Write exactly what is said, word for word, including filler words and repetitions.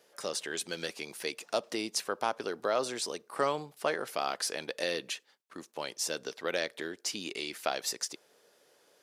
Clusters mimicking fake updates for popular browsers like Chrome, Firefox, and Edge, Proofpoint said the threat actor T A five sixty.